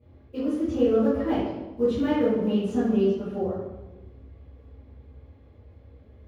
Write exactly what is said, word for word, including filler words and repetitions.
It was the tail of a kite, which Michael had made some days before.